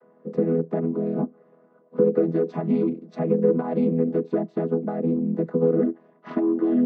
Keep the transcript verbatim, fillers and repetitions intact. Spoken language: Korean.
되겠다는 거예요. 그러니까 이제 자기 자기들 말이 있는데 지하자족 말이 있는데 그거를 한글